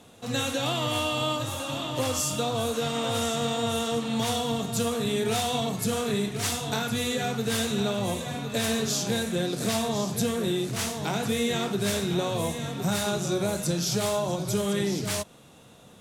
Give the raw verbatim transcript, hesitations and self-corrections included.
نداد باز دادم ماه توی راه توی ابی عبدالله عشق دلخواه توی ابی عبدالله حضرت شاه توی